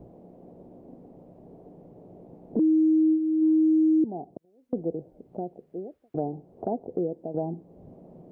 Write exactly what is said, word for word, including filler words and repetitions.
Розыгрыш как этого, как этого.